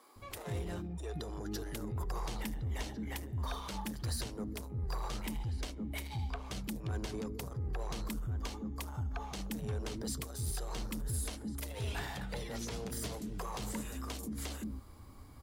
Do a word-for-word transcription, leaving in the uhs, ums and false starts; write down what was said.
Baila, yo tomo mucho loco. Te sueno poco. Mi mano y el cuerpo. Yo no pescozo. Él hace un foco.